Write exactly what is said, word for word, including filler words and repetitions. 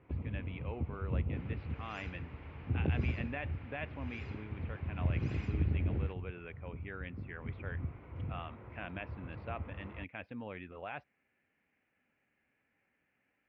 going to be over like in this time. And I mean, and that's that's when we we start kind of like losing a little bit of the coherence here. We start um, kind of messing this up, and, and kind of similar to the last